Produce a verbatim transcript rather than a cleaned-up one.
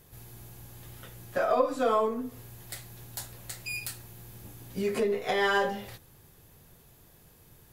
The ozone, you can add